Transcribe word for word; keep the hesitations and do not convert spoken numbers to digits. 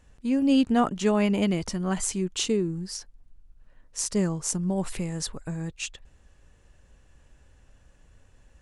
You need not join in it unless you choose. Still, some more fears were urged.